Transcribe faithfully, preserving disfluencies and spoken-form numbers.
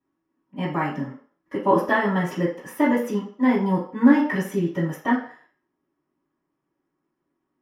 Е, Байдън, какво оставяме след себе си на едни от най-красивите места